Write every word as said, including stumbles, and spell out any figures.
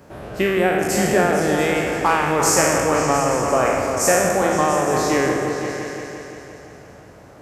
Here we have the two thousand eight iHorse seven point model bike. seven point model this year.